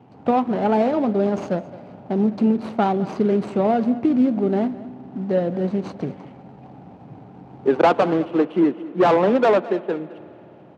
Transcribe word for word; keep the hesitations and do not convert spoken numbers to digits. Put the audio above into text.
torna, ela é uma doença, é muito que muitos falam, silenciosa, e o perigo, né, da, da gente ter. Exatamente, Letícia. E além dela ser silenciosa,